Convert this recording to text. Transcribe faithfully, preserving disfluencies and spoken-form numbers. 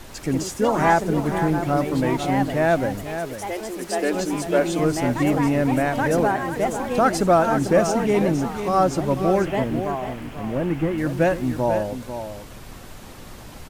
can still happen between confirmation and calving. Extension specialist and D V M Matt Miller talks about investigating the cause of abortion and when to get your vet involved.